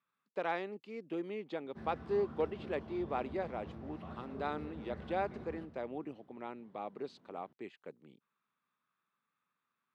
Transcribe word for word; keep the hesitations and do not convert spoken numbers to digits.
تراین کہِ دوٚیمہِ جنگہٕ پتہٕ گۄڈٕنِچہِ لٹہِ واریاہ راجپوت خاندان یکجا تہٕ کٔرٕن تیموری حکمران بابرس خٕلاف پیش قدمی۔